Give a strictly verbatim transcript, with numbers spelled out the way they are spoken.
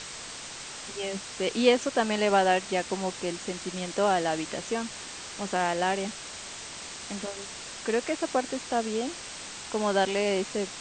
Y, este, y eso también le va a dar ya como que el sentimiento a la habitación, o sea, al área. Entonces, creo que esa parte está bien, como darle ese